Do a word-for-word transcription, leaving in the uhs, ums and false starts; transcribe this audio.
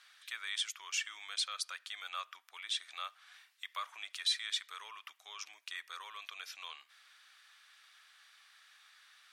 και δεήσεις του οσίου μέσα στα κείμενά του πολύ συχνά υπάρχουν οικεσίες υπερόλου του κόσμου και υπερόλων των εθνών.